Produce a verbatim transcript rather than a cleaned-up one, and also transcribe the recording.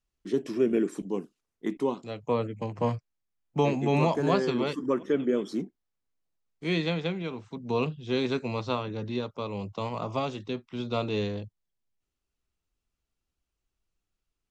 J'ai toujours aimé le football. Et toi? D'accord, je comprends. Bon, Et, et bon toi, moi, quel moi est c'est le vrai. football que tu aimes bien aussi? Oui, j'aime, j'aime bien le football. J'ai, j'ai commencé à regarder il n'y a pas longtemps. Avant, j'étais plus dans les,